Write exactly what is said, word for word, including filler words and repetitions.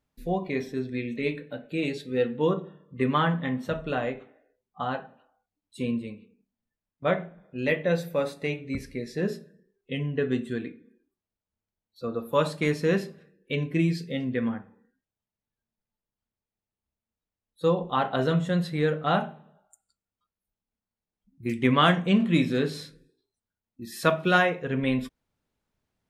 four cases, we'll take a case where both demand and supply are changing. But let us first take these cases individually. So the first case is increase in demand. So our assumptions here are the demand increases, the supply remains.